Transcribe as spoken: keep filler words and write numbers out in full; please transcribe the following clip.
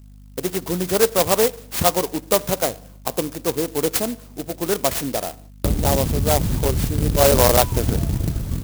এদিকে ঘূর্ণিঝড়ের প্রভাবে সাগর উত্তাল থাকায় আতঙ্কিত হয়ে পড়েছেন উপকূলের বাসিন্দারা।